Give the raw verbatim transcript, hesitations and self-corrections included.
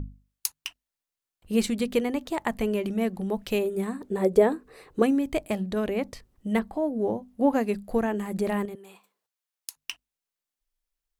Gĩcunjĩ kĩnene kĩa ateng'eri me ngumo Kenya na nja moimĩte Eldoret na koguo gũgagĩkũra na njĩra nene.